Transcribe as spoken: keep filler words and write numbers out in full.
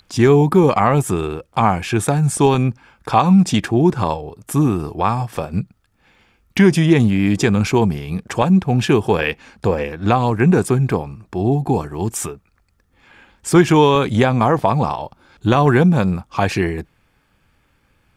九个儿子二十三孙，扛起锄头自挖坟。这句谚语就能说明传统社会对老人的尊重不过如此。虽说养儿防老，老人们还是